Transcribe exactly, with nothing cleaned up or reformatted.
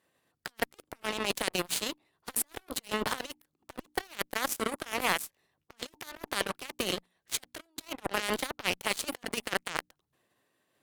कार्तिक पौर्णिमेच्या दिवशी हजारो जैन भाविक पवित्र यात्रा सुरू करण्यास पालिताना तालुक्यातील शत्रुंजय डोंगरांच्या पायथ्याशी गर्दी करतात.